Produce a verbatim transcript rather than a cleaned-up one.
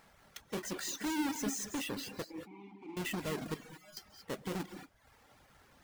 It's extremely suspicious that the information about the that didn't